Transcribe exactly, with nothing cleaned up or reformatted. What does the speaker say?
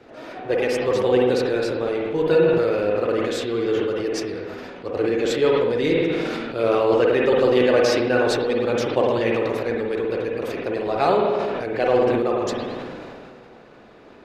D'aquests dos delictes que se m'imputen, prevaricació i desobediència. La prevaricació, com he dit, el decret d'alcaldia que vaig signar en el seu moment donant suport a la llei del referèndum era un decret perfectament legal, encara el Tribunal Constitucional